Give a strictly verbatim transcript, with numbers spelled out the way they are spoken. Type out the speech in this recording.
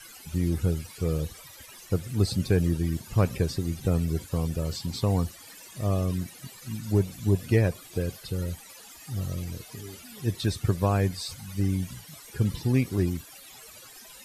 if you have, uh, have listened to any of the podcasts that we've done with Ram Dass and so on, um, would would get that uh, uh, it just provides the completely